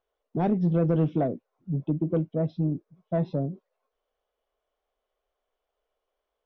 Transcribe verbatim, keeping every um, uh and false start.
Marriage rather reflect in typical fashion, fashion